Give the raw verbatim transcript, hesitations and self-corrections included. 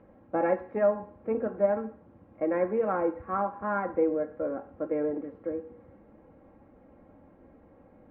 but I still think of them, and I realize how hard they work for, for their industry.